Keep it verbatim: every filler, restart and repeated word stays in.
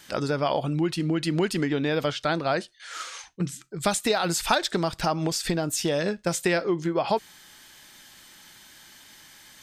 Also der war auch ein Multi, Multi, Multimillionär, der war steinreich. Und was der alles falsch gemacht haben muss finanziell, dass der irgendwie überhaupt